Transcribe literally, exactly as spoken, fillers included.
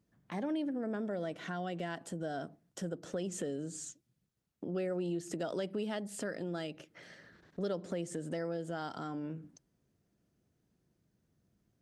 I don't even remember like how I got to the to the places where we used to go. Like we had certain like little places. There was a um